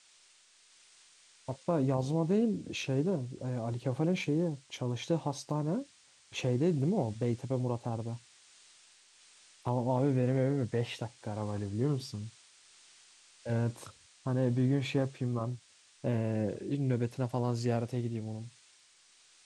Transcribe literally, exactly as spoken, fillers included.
Hatta yazma değil şeyde e, Ali Kefal'in şeyi çalıştığı hastane şeyde değil mi o? Beytepe Murat Er'de. Tamam abi benim evime beş dakika arabayla biliyor musun? Evet. Hani bir gün şey yapayım ben. E, nöbetine falan ziyarete gideyim onun.